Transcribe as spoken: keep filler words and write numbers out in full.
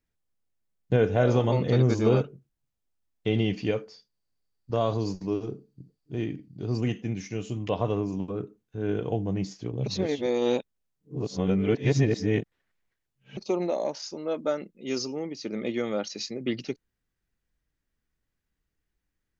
Evet, her O- zaman Onu en talep ediyorlar. hızlı, en iyi fiyat, daha hızlı, e, hızlı gittiğini düşünüyorsun, daha da hızlı e, olmanı istiyorlar Şey, diyorsun. e, O zaman ben öyle sektörümde aslında ben yazılımı bitirdim Ege Üniversitesi'nde. Bilgi